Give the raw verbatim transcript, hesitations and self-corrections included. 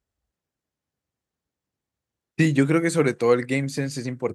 Sí, yo creo que sobre todo el game sense es importante.